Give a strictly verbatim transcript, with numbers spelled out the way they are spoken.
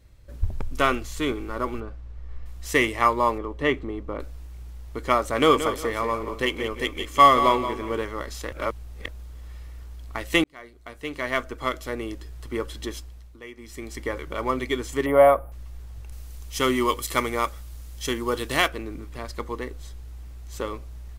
done soon. I don't want to say how long it'll take me, but because I know if I say how long it'll take me, it'll take me far longer than whatever I set up. Yeah. I think I, I think I have the parts I need to be able to just lay these things together, but I wanted to get this video out, show you what was coming up, show you what had happened in the past couple of days. So,